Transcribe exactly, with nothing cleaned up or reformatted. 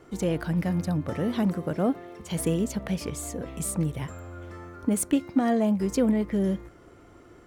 주제의 건강 정보를 한국어로 자세히 접하실 수 있습니다. 네, Speak My Language 오늘 그